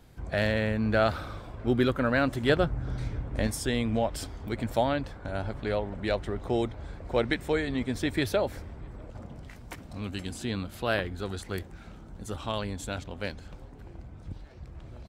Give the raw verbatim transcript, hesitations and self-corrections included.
and uh, we'll be looking around together and seeing what we can find. Uh, hopefully I'll be able to record quite a bit for you and you can see for yourself. I don't know if you can see in the flags, obviously it's a highly international event.